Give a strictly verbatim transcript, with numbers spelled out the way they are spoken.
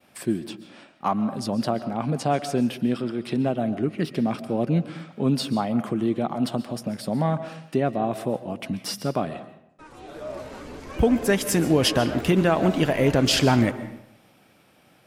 füllt. Am Sonntagnachmittag sind mehrere Kinder dann glücklich gemacht worden und mein Kollege Anton Posnack-Sommer, der war vor Ort mit dabei. Punkt sechzehn Uhr standen Kinder und ihre Eltern Schlange.